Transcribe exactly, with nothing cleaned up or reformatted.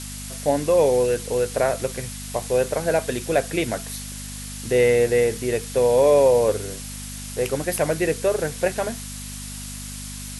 fondo o, de, o detrás, lo que pasó detrás de la película Clímax de, del director, de, ¿cómo es que se llama el director? Refréscame.